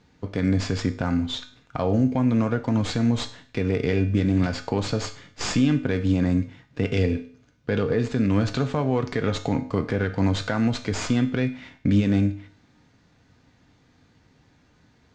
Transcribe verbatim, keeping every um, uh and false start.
lo que necesitamos. Aun cuando no reconocemos que de Él vienen las cosas, siempre vienen de Él. Pero es de nuestro favor que, que reconozcamos que siempre vienen